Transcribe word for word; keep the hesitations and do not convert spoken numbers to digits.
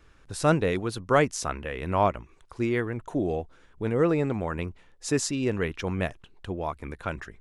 The Sunday was a bright Sunday in autumn, clear and cool, when early in the morning Sissy and Rachel met to walk in the country.